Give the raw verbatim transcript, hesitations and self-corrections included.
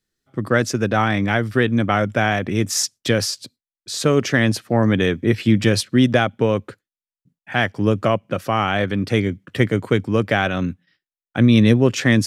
Regrets of the Dying. I've written about that. It's just so transformative. If you just read that book, heck, look up the five and take a take a quick look at them. I mean, it will trans